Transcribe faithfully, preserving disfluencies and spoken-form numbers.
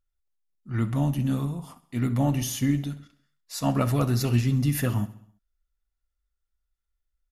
Le banc du Nord et le banc du Sud semblent avoir des origines différentes.